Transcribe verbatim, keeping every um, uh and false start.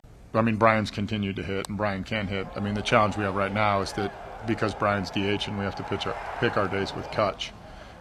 I mean, Brian's continued to hit, and Brian can hit. I mean, the challenge we have right now is that because Brian's D H and we have to pitch our, pick our days with Kutch.